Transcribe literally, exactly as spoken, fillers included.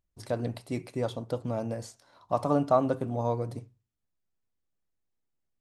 تتكلم كتير كتير عشان تقنع الناس. اعتقد انت عندك المهارة دي.